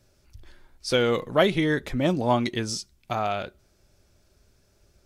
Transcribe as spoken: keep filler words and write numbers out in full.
So right here, command long is uh,